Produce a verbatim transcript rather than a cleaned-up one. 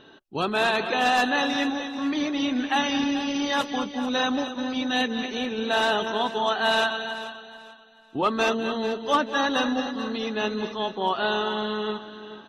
وما كان لمؤمن أن يقتل مؤمنا إلا خطأ ومن قتل مؤمنا خطأ